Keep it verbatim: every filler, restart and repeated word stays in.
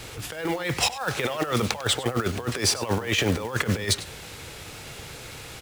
Fenway Park in honor of the park's one hundredth birthday celebration. Billerica-based